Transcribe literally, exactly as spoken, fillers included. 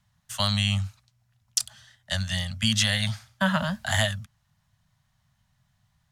for me. And then B J. Uh-huh. I had